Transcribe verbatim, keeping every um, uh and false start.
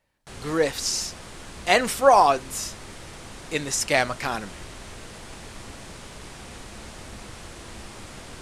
grifts, and frauds in the scam economy.